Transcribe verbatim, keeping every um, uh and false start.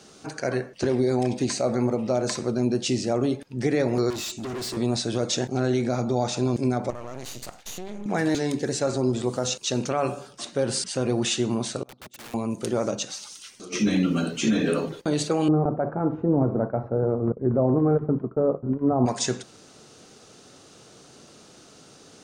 care trebuie un pic să avem răbdare să vedem decizia lui. Greu își doresc să vină să joace în Liga a doua și nu neapărat la Reșița. Și mai ne interesează un mijlocaș central. Sper să reușim să-l aducem în perioada aceasta. Cine-i numele? Cine-i de rău? Este un atacant și nu aș vrea ca să îi dau numele pentru că n-am acceptat